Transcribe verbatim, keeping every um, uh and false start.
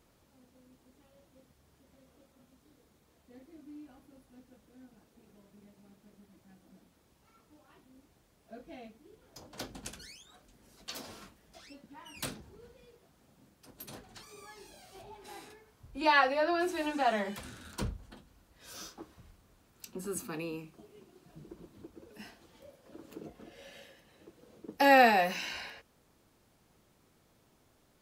There could be also switch up there on that table if you guys want to put different kinds on it. Oh, I do. Okay. Yeah, the other one's been better. This is funny. Uh...